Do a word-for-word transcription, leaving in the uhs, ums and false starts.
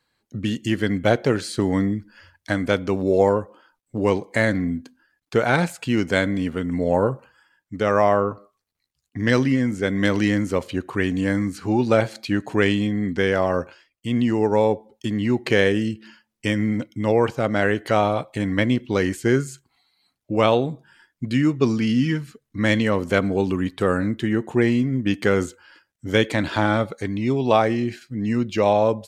be even better soon and that the war will end. To ask you then even more, there are millions and millions of Ukrainians who left Ukraine. They are in Europe, in U K, in North America, in many places. Well, do you believe many of them will return to Ukraine because they can have a new life, new jobs,